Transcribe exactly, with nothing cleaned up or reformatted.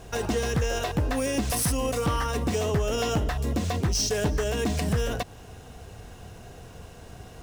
عجلة وبسرعة جوا وشبكها